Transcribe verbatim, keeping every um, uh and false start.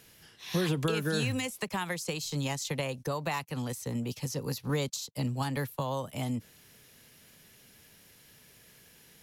Where's a burger? If you missed the conversation yesterday, go back and listen because it was rich and wonderful and